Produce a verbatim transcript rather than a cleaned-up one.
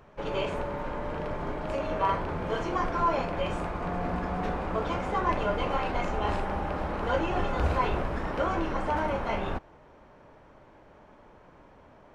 乗り降りの際、ドアに挟まれたり